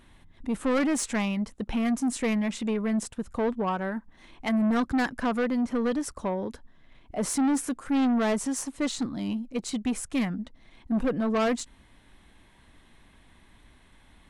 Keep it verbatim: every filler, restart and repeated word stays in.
Before it is strained, the pans and strainer should be rinsed with cold water, and the milk not covered until it is cold. As soon as the cream rises sufficiently, it should be skimmed and put in a large